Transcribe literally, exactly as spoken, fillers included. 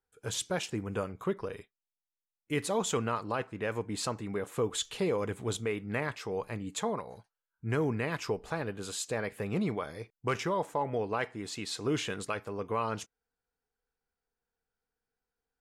especially when done quickly. It's also not likely to ever be something where folks cared if it was made natural and eternal. No natural planet is a static thing anyway, but you're far more likely to see solutions like the Lagrange